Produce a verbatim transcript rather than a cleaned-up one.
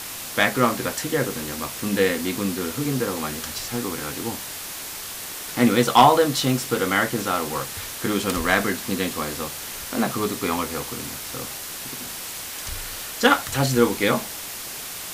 백그라운드가 특이하거든요. 막 군대 미군들 흑인들하고 많이 같이 살고 그래가지고. Anyways, all them chinks put Americans out of work. 그리고 저는 랩을 굉장히 좋아해서 맨날 그거 듣고 영어를 배웠거든요. So. 자, 다시 들어볼게요.